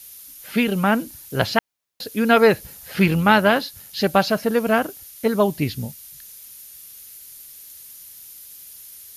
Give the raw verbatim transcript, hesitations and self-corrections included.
firman las actas y una vez firmadas se pasa a celebrar el bautismo.